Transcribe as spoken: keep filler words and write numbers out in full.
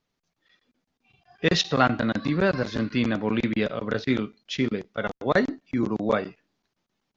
És planta nativa d'Argentina, Bolívia, el Brasil, Xile, Paraguai i Uruguai.